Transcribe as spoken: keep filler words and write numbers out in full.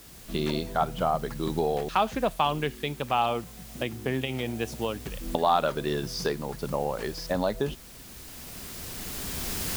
He got a job at Google. How should a founder think about like building in this world today? A lot of it is signal to noise. And like there's